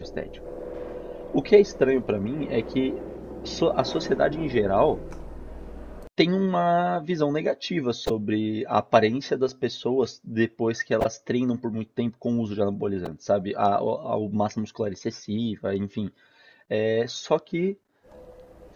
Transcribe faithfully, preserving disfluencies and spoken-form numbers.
estético. O que é estranho pra mim é que a sociedade em geral tem uma visão negativa sobre a aparência das pessoas depois que elas treinam por muito tempo com o uso de anabolizantes, sabe? A, a, a massa muscular excessiva, enfim. É, só que